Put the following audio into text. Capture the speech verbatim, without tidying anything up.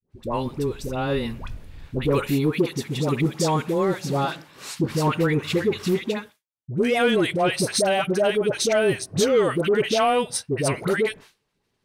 All into it, Stallion. I got a few wickets, which is not a good sign for us, but looks like we're English cricket's future. The only place to stay up to date with Australia's tour of the British Isles is on Cricket.